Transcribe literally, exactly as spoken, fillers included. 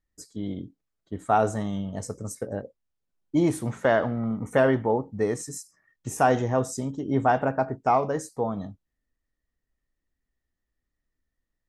que, que fazem essa transferência. Isso, um, fer um ferry boat desses, que sai de Helsinki e vai para a capital da Estônia.